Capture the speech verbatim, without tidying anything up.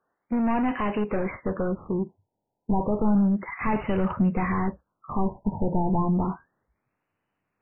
ایمان قوی داشته باشید و بدانید هر چه رخ می‌دهد خواست خداوند است.